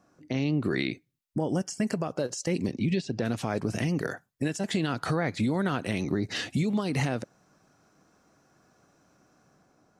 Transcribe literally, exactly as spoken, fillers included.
angry. Well, let's think about that statement. You just identified with anger. And it's actually not correct. You're not angry. You might have